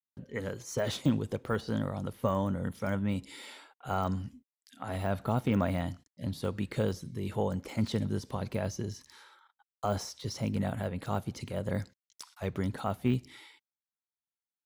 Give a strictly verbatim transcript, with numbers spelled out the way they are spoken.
in a session with a person or on the phone or in front of me, um, I have coffee in my hand. And so because the whole intention of this podcast is us just hanging out, having coffee together, I bring coffee.